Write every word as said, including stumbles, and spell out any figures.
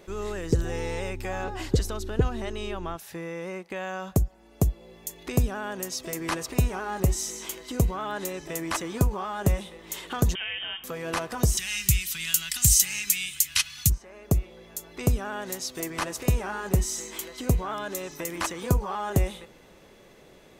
Who is lit, girl? Just don't spend no Henny on my fit, girl. Be honest, baby, let's be honest. You want it, baby, till you want it. I'm for your luck, I'm save me. For your luck, I'm save me. Be honest, baby, let's be honest. You want it, baby, till you want it.